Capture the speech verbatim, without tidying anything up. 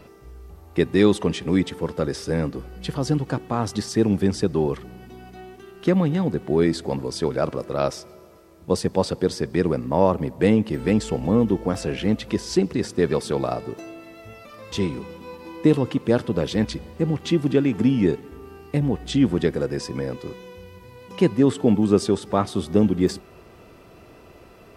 Que Deus continue te fortalecendo, te fazendo capaz de ser um vencedor. Que amanhã ou depois, quando você olhar para trás, você possa perceber o enorme bem que vem somando com essa gente que sempre esteve ao seu lado. Tio, tê-lo aqui perto da gente é motivo de alegria, é motivo de agradecimento. Que Deus conduza seus passos dando-lhe